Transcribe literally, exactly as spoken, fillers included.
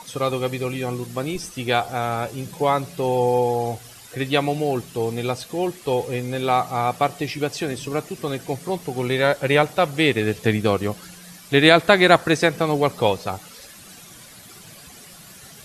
professorato capitolino all'urbanistica eh, in quanto crediamo molto nell'ascolto e nella uh, partecipazione e soprattutto nel confronto con le re realtà vere del territorio, le realtà che rappresentano qualcosa.